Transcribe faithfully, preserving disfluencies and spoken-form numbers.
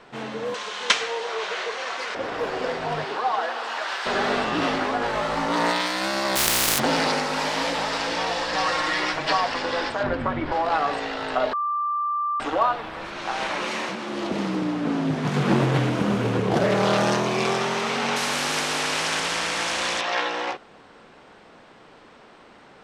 twenty-four hours. Uh, one.